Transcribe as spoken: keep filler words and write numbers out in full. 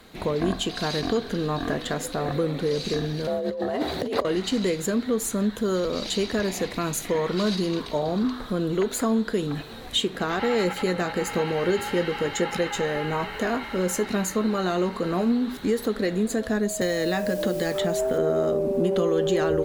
Tricolicii, care tot în noaptea aceasta bântuie prin lume. Tricolicii, de exemplu, sunt cei care se transformă din om în lup sau în câine și care, fie dacă este omorât, fie după ce trece noaptea, se transformă la loc în om. Este o credință care se leagă tot de această mitologie a lupului.